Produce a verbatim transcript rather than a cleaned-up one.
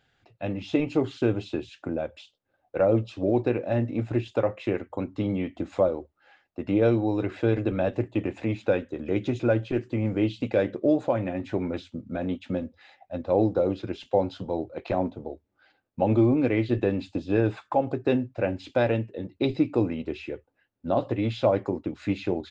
and essential services collapsed. Roads, water and infrastructure continue to fail. The D O will refer the matter to the Free State Legislature to investigate all financial mismanagement and hold those responsible accountable. Mangaung residents deserve competent, transparent and ethical leadership, not recycled officials